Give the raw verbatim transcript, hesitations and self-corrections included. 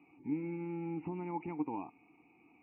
うーん、そんなに大きなことは